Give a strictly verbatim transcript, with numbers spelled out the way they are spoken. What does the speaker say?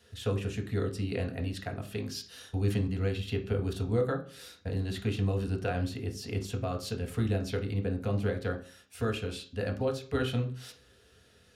social security and, and these kind of things within the relationship uh, with the worker. And in the discussion, most of the times it's it's about the freelancer, the independent contractor versus the employed person.